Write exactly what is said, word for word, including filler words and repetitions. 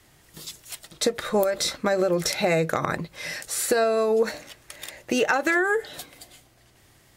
to put my little tag on. So the other